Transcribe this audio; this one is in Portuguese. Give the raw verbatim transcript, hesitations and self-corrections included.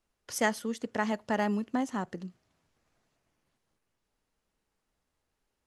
se assusta e para recuperar é muito mais rápido.